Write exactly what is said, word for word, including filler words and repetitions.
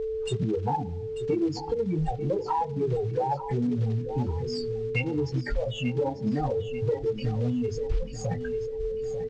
To be a man, it is clear you have no idea what God really is, and it is because you don't know that the challenge is sex.